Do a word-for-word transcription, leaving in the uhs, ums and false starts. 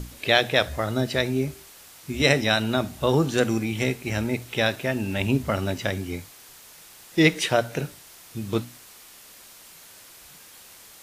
क्या क्या पढ़ना चाहिए, यह जानना बहुत ज़रूरी है कि हमें क्या क्या नहीं पढ़ना चाहिए। एक छात्र बुद्ध